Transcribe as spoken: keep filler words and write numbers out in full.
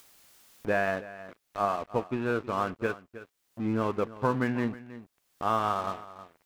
that uh, focuses on just, you know, the permanent uh,